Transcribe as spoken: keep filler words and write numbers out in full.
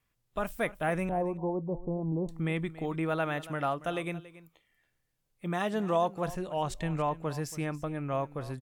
Perfect. I think I would go with the same list. May be कोडी वाला match में डालता, लेकिन imagine rock versus Austin, rock versus CM Punk and rock versus